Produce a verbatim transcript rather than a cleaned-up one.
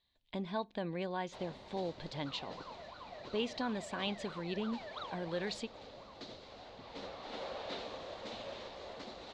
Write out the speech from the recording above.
and help them realize their full potential. Based on the science of reading, our literacy